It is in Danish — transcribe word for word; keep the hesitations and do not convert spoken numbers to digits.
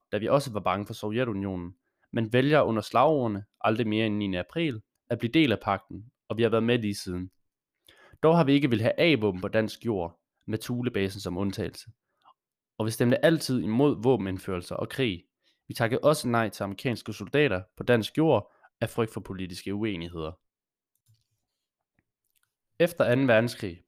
da vi også var bange for Sovjetunionen, men vælger under slagordene aldrig mere end niende april at blive del af pagten, og vi har været med lige siden. Dog har vi ikke vil have A-våben på dansk jord, med Thulebasen som undtagelse. Og vi stemte altid imod våbenindførelser og krig. Vi takkede også nej til amerikanske soldater på dansk jord af frygt for politiske uenigheder. Efter anden verdenskrig